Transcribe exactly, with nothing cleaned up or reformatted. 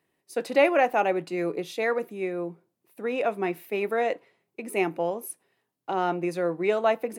So today what I thought I would do is share with you three of my favorite examples. Um, these are real life examples.